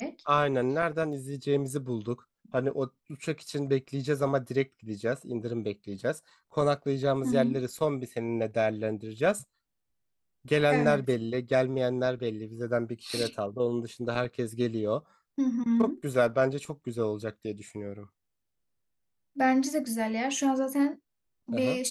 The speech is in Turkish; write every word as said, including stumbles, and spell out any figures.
Aynen, nereden izleyeceğimizi bulduk. Hani o uçak için bekleyeceğiz ama direkt gideceğiz. İndirim bekleyeceğiz. Hı Konaklayacağımız hı. yerleri son bir seninle değerlendireceğiz. Gelenler Evet. belli, gelmeyenler belli. Vizeden bir kişi ret aldı. Onun dışında herkes geliyor. Hı hı. Çok güzel. Bence çok güzel olacak diye düşünüyorum. Bence de güzel ya. Şu an zaten Aha. bir